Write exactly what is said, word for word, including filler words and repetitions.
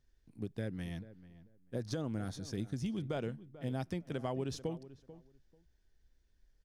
with that man, that gentleman, I should say, because he was better. And I think that if I would have spoke